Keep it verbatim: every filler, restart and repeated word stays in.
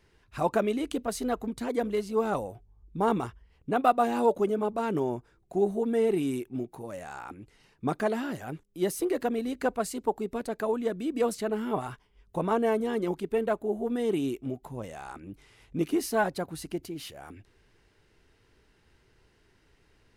Haukamiliki pasina kumtaja mlezi wao, mama na baba yao kwenye mabano Kuhumeri Mukoya. Makala haya yasingekamilika pasipo kuipata kauli ya bibi ya wasichana hawa, kwa maana ya nyanya ukipenda Kuhumeri Mukoya. Ni kisa cha kusikitisha.